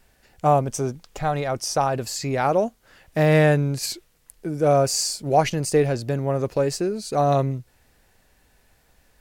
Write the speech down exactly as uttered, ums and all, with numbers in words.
Um, it's a county outside of Seattle, and the Washington State has been one of the places. Um,